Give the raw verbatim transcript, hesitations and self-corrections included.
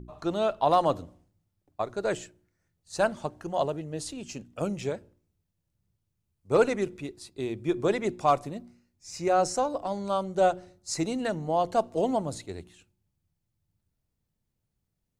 hakkını alamadın. Arkadaş, sen hakkımı alabilmesi için önce böyle bir böyle bir partinin siyasal anlamda seninle muhatap olmaması gerekir.